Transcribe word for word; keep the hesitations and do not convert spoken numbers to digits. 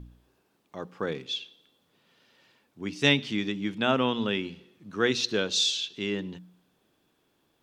our praise. We thank you that you've not only graced us in